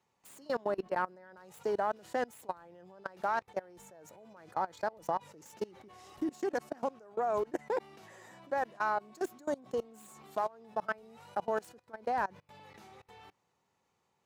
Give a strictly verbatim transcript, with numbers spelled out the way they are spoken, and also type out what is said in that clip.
see him way down there, and I stayed on the fence line. And when I got there, he says, "Oh my gosh, that was awfully steep. You should have found the road." But um, just doing things, following behind a horse with my dad.